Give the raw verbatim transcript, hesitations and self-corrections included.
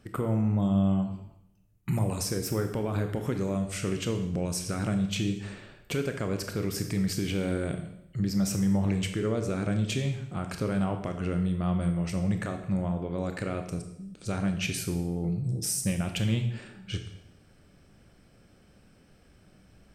Takom mala asi aj svoje povahe, pochodila všeličo, bola si v zahraničí. Čo je taká vec, ktorú si ty myslíš, že by sme sa my mohli inšpirovať v zahraničí a ktoré naopak, že my máme možno unikátnu alebo veľakrát v zahraničí sú s nej nadšení, že